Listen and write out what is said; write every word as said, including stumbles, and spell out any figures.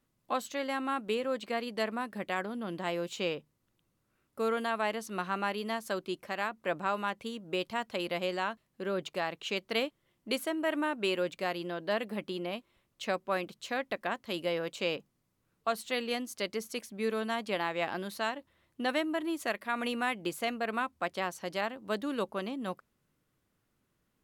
ઓસ્ટ્રેલિયામાં બેરોજગારી દરમાં ઘટાડો નોંધાયો છે. કોરોના વાયરસ મહામારીના સૌથી ખરાબ પ્રભાવમાંથી બેઠા થઈ રહેલા રોજગાર ક્ષેત્રે ડિસેમ્બરમાં બેરોજગારીનો દર ઘટીને છ પોઈન્ટ છ ટકા થઈ ગયો છે. ઓસ્ટ્રેલિયન સ્ટેટિસ્ટિક્સ બ્યુરોના જણાવ્યા અનુસાર નવેમ્બરની સરખામણીમાં ડિસેમ્બરમાં પચાસ હજાર વધુ લોકોને નોકરી